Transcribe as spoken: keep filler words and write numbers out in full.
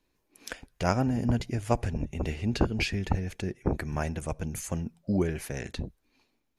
Daran erinnert ihr Wappen in der hinteren Schildhälfte im Gemeindewappen von Uelfeld.